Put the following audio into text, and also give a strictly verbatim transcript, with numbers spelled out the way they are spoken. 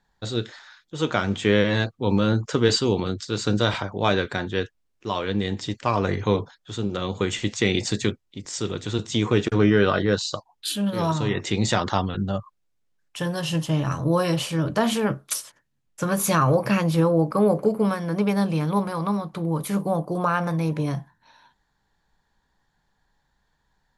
但是就是感觉我们，特别是我们这身在海外的感觉，老人年纪大了以后，就是能回去见一次就一次了，就是机会就会越来越少，是就有时候也的，挺想他们的。真的是这样，我也是，但是怎么讲？我感觉我跟我姑姑们的那边的联络没有那么多，就是跟我姑妈们那边。